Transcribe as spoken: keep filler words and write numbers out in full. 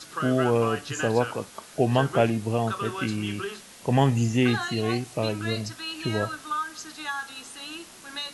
pour, heu, pour savoir quoi comment calibrer en fait et comment viser et tirer par exemple, tu vois?